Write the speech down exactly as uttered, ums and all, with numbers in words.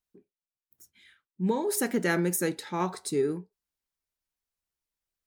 Most academics I talk to